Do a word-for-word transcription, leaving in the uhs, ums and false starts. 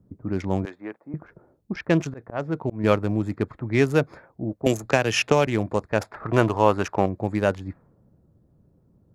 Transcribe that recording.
leituras longas de artigos, Os Cantos da Casa, com o melhor da música portuguesa, o Convocar a História, um podcast de Fernando Rosas com convidados diferentes.